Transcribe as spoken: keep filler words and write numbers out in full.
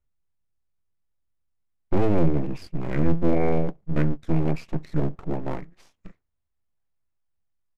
そうですね。英語は勉強はした記憶はないですね。